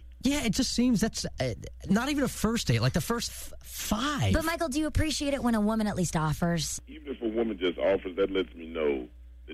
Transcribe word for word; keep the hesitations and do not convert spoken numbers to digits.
Yeah, it just seems that's uh, not even a first date, like the first f- five. But, Michael, do you appreciate it when a woman at least offers? Even if a woman just offers, that lets me know